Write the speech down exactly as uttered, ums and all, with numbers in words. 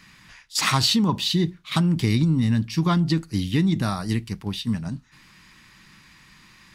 사심 없이 한 개인이 내는 주관적 의견이다 이렇게 보시면